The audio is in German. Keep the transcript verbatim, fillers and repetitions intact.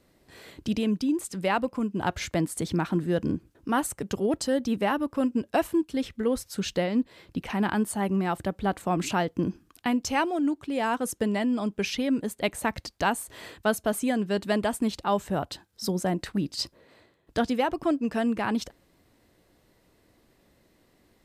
die dem Dienst Werbekunden abspenstig machen würden. Musk drohte, die Werbekunden öffentlich bloßzustellen, die keine Anzeigen mehr auf der Plattform schalten. Ein thermonukleares Benennen und Beschämen ist exakt das, was passieren wird, wenn das nicht aufhört, so sein Tweet. Doch die Werbekunden können gar nicht